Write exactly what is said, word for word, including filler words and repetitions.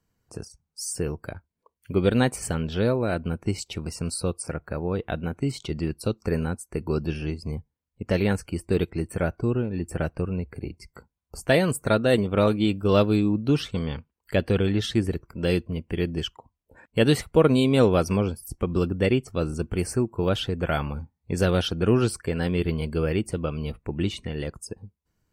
Ссылка. Губернатис Анджело, тысяча восемьсот сороковой — тысяча девятьсот тринадцатый годы жизни. Итальянский историк литературы, литературный критик. Постоянно страдая невралгией головы и удушьями, которые лишь изредка дают мне передышку, я до сих пор не имел возможности поблагодарить вас за присылку вашей драмы и за ваше дружеское намерение говорить обо мне в публичной лекции.